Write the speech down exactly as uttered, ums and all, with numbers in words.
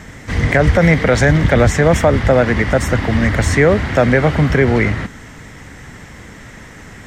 Cal tenir present que la seva falta d'habilitats de comunicació també va contribuir.